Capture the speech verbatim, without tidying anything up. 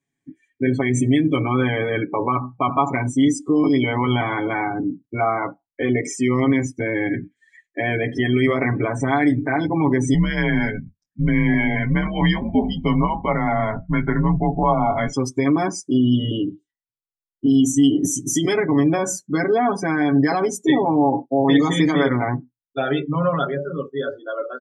del fallecimiento, ¿no? De, del Papa, Papa Francisco y luego la, la, la elección este, eh, de quién lo iba a reemplazar y tal, como que sí me, me, me movió un poquito, ¿no? Para meterme un poco a, a esos temas y, y sí, sí, sí me recomiendas verla, o sea, ¿ya la viste sí. o, o sí, ibas sí, a ir sí. a verla? La vi, no, no, la vi hace dos días y la verdad